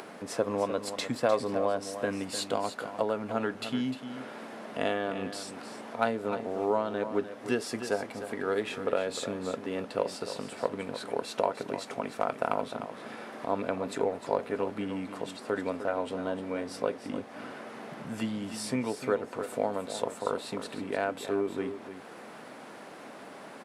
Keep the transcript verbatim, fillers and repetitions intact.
seven one, that's two thousand less than the stock eleven hundred T, and I haven't run it with this exact configuration, but I assume that the Intel system is probably going to score stock at least twenty-five thousand, um, and once you overclock it, it'll be close to thirty-one thousand anyways. Like the the single threaded performance so far seems to be absolutely